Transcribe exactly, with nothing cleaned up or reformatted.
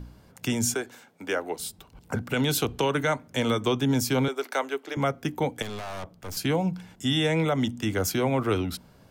quince de agosto. El premio se otorga en las dos dimensiones del cambio climático, en la adaptación y en la mitigación o reducción